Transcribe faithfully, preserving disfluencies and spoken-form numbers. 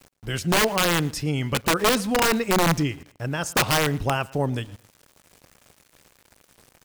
There's no I in team, but there is one in Indeed, and that's the hiring platform that